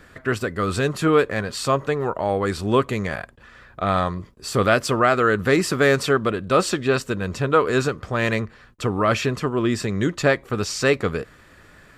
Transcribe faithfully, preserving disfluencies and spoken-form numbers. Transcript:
factors that goes into it, and it's something we're always looking at. Um, so that's a rather evasive answer, but it does suggest that Nintendo isn't planning to rush into releasing new tech for the sake of it.